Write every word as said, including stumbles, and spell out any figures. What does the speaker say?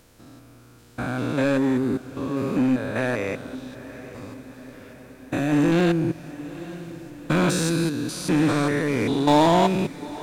long